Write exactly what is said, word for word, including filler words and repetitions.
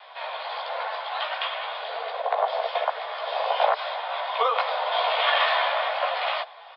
Move.